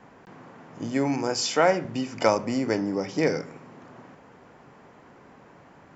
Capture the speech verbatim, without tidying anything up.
YOU must Try Beef Galbi when YOU Are here